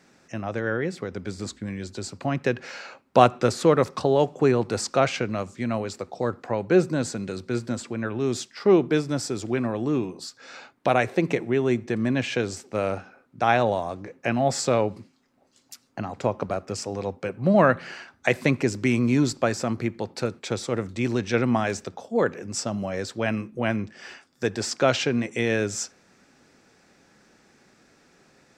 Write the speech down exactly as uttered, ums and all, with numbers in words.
in other areas where the business community is disappointed. But the sort of colloquial discussion of, you know, is the court pro-business and does business win or lose? True, businesses win or lose. But I think it really diminishes the dialogue. And also, and I'll talk about this a little bit more, I think is being used by some people to, to sort of delegitimize the court in some ways when, when the discussion is